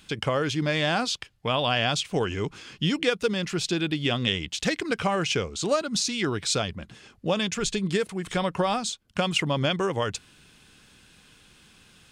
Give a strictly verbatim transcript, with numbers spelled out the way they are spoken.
cars, you may ask? Well, I asked for you. You get them interested at a young age. Take them to car shows. Let them see your excitement. One interesting gift we've come across comes from a member of our